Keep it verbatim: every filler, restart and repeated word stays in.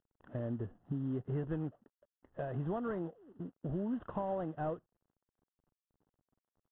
and he has been uh, he's wondering who's calling out